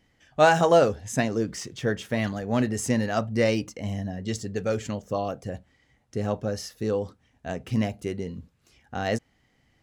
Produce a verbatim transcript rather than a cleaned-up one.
Well, hello, Saint Luke's Church family. Wanted to send an update and uh, just a devotional thought to, to help us feel uh, connected. And uh, as